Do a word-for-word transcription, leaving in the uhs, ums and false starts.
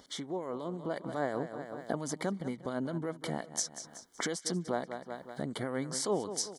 She wore a long black veil and was accompanied by a number of cats, dressed in black and carrying swords.